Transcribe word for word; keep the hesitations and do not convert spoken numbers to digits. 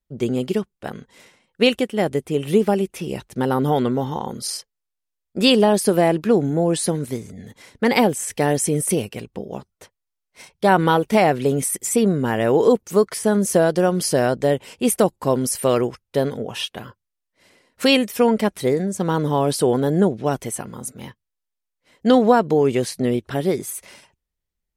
Huddingegruppen, vilket ledde till rivalitet mellan honom och Hans. Gillar såväl blommor som vin, men älskar sin segelbåt. Gammal tävlingssimmare och uppvuxen söder om Söder i Stockholms förorten Årsta. Skild från Katrin som han har sonen Noah tillsammans med. Noah bor just nu i Paris,